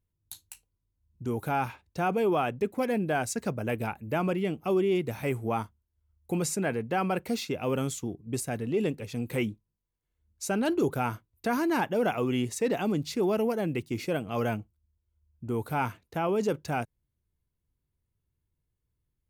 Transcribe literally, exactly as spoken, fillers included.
Doka ta baiwa duk waɗanda suka balaga damar yin aure da haihuwa, kuma suna da damar kashe aurensu bisa dalilin ƙashin kai. Sannan doka ta hana ɗaura aure sai da amincewar waɗanda ke shirin auren. Doka ta wajabta